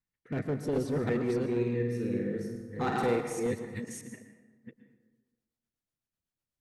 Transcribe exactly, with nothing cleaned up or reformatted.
Preferences for video games, there's hot takes.